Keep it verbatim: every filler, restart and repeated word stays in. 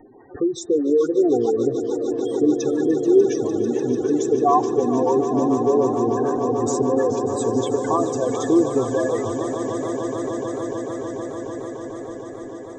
Preach the word of the Lord, return to Jerusalem, and preach the gospel in the many villages of the Samaritans. So just for context, who is the they?